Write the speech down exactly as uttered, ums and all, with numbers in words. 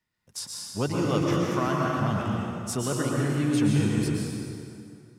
Whether you love true crime or comedy, celebrity interviews or news,